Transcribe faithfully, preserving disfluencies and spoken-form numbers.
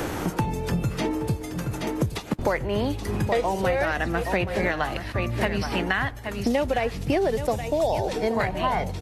Courtney, oh my God, I'm afraid for your life. Have you seen that? Have you? No, but I feel it. It's a hole in my head.